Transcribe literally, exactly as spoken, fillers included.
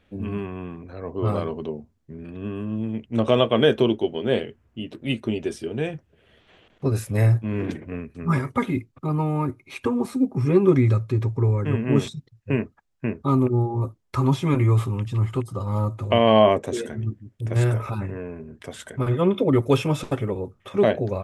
うーうん。ん、なるほど、なはい。るほど。うーん、なかなかね、トルコもね、いいと、いい国ですよね。そうですね。うん、うん、うまあ、ん。やっぱり、あの、人もすごくフレンドリーだっていうところはうん、旅行うん、してても、うん、うん。あの、楽しめる要素のうちの一つだなと思っああ、確てかに。るんですね。確かに。はい。うん、確かに。まあ、いろんなとこ旅行しましたけど、トルはい。コが